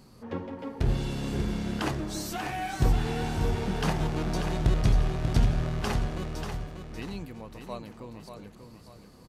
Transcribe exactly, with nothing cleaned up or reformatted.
Vieningi motofanai Kaunas.